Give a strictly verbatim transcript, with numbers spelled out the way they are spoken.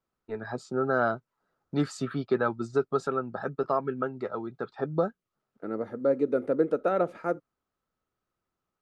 يعني حاسس ان انا نفسي فيه كده، وبالذات مثلا بحب طعم المانجا أوي. انت بتحبها؟ انا بحبها جدا. طب انت تعرف حد